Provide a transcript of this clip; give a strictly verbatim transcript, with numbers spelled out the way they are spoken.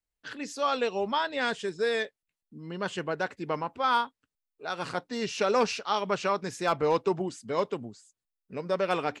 צריך לנסוע לרומניה, שזה, ממה שבדקתי במפה, להערכתי שלוש ארבע שעות נסיעה באוטובוס, באוטובוס, לא מדבר על רכבת.